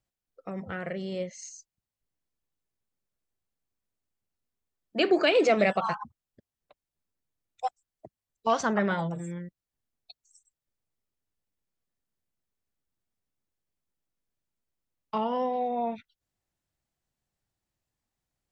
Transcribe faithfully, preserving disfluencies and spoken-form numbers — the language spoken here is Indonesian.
Om Aris. Dia bukanya jam berapa, Kak? Oh, sampai malam. Oh,